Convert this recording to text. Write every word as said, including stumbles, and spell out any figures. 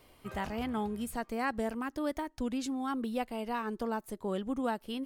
Herritarren ongizatea bermatu eta turismoan bilakaera antolatzeko helburuakin